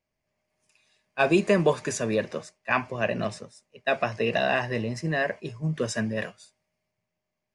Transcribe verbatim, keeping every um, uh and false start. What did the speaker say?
Habita en bosques abiertos, campos arenosos, etapas degradadas del encinar y junto a senderos.